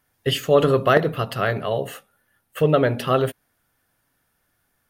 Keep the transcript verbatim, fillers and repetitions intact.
Ich fordere beide Parteien auf, fundamentale